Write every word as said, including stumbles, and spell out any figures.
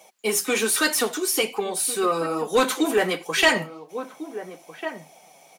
Et ce que je souhaite surtout, c'est qu'on se retrouve l'année prochaine. Retrouve l'année prochaine.